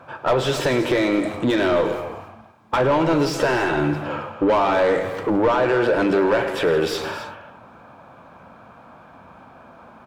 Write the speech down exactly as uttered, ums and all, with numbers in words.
I was just thinking, you know, I don't understand why writers and directors